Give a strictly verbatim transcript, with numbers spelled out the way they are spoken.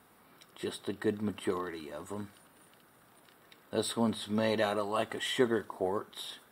Just a good majority of them. This one's made out of like a sugar quartz.